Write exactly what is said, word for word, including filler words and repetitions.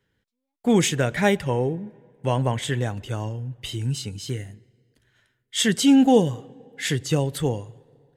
故事的开头往往是两条平行线，是经过，是交错，